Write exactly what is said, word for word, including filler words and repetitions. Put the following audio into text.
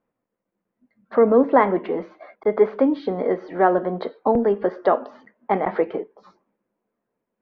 For most languages, the distinction is relevant only for stops and affricates.